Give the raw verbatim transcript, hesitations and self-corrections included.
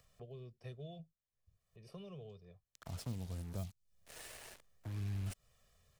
먹어도 되고 이제 손으로 먹어도 돼요. 아, 손으로 먹어야 된다. 음,